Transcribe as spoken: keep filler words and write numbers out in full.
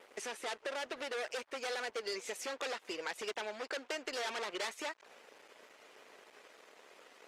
Eso hace harto rato, pero esto ya es la materialización con las firmas, así que estamos muy contentos y le damos las gracias